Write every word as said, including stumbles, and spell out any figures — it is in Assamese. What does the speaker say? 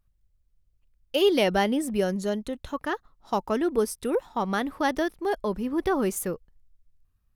এই লেবানিজ ব্যঞ্জনটোত থকা সকলো বস্তুৰ সমান সোৱাদত মই অভিভূত হৈছোঁ।